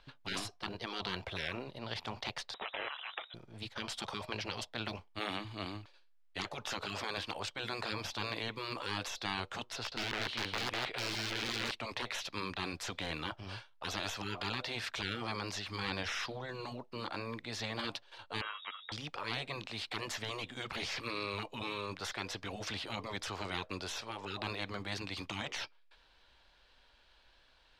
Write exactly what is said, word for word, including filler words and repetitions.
War das dann immer dein Plan in Richtung Text? Wie kam es zur kaufmännischen Ausbildung? Mhm, mhm. Ja gut, zur kaufmännischen Ausbildung kam es dann eben als der kürzeste mögliche Weg äh, in Richtung Text um, dann zu gehen. Ne? Mhm. Also es war relativ klar, wenn man sich meine Schulnoten angesehen hat, äh, blieb eigentlich ganz wenig übrig, um das Ganze beruflich irgendwie zu verwerten. Das war, war dann eben im Wesentlichen Deutsch.